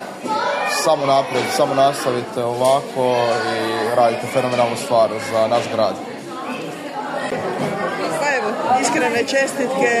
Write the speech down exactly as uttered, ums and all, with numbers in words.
samo naprijed, samo nastavite ovako i radite fenomenalnu stvar za naš grad. Pa evo, iskrene čestitke